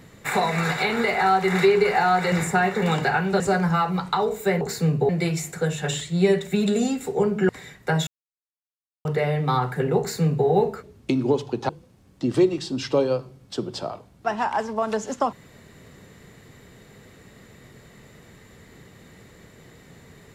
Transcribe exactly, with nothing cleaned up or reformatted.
Vom N D R, den W D R, den Zeitungen und anderen haben aufwendigst recherchiert, wie lief und das Modellmarke Luxemburg in Großbritannien die wenigsten Steuer zu bezahlen. Aber Herr Asselborn, das ist doch